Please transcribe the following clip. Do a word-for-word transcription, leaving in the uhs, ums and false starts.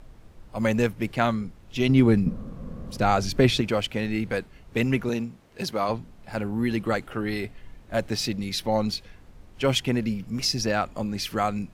I mean, they've become genuine stars, especially Josh Kennedy, but Ben McGlynn as well had a really great career at the Sydney Swans. Josh Kennedy misses out on this run